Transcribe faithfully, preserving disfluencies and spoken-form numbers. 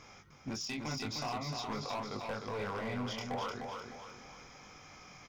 The sequence of songs was also carefully arranged for